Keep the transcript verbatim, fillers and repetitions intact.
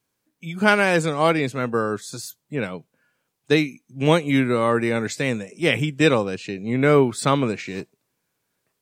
you kind of, as an audience member, just, you know, they want you to already understand that, yeah, he did all that shit, and you know some of the shit.